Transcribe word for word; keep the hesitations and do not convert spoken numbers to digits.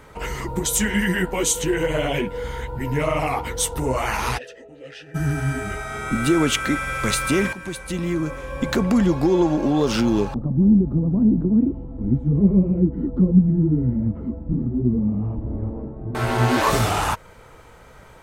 Постели постель, меня спать уложи. Девочка постельку постелила и кобылю голову уложила. А кобыля голова и говорит: полезай ко мне, правая.